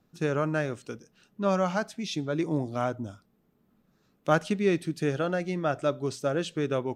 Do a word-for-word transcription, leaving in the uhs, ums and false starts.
تهران نیفتاده. ناراحت میشیم ولی اونقدر نه. بعد که بیای تو تهران اگه این مطلب گسترش پیدا بکنه